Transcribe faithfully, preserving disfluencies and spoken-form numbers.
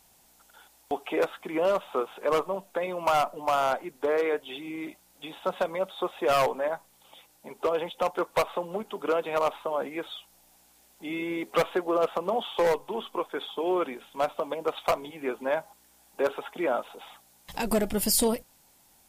Porque as crianças, elas não têm uma, uma ideia de, de distanciamento social, né? Então a gente tem uma preocupação muito grande em relação a isso, e para a segurança não só dos professores, mas também das famílias, né, dessas crianças. Agora, professor,